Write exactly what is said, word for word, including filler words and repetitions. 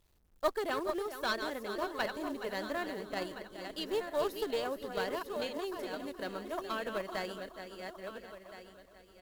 ఒక రౌండ్లో సాధారణంగా పద్దెనిమిది రంధ్రాలు ఉంటాయి. ఇవి కోర్సు లేఅవుట్ ద్వారా నిర్ణయించబడిన క్రమంలో ఆడబడతాయి.